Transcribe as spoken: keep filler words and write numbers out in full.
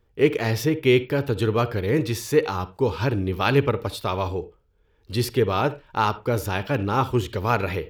ایک ایسے کیک کا تجربہ کریں جس سے آپ کو ہر نوالے پر پچھتاوا ہو، جس کے بعد آپ کا ذائقہ ناخوشگوار رہے۔